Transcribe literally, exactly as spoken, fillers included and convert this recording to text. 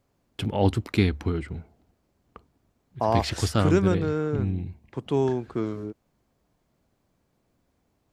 좀 어둡게 보여줘. 그 아 멕시코 사람들의 그러면은 음. 보통 그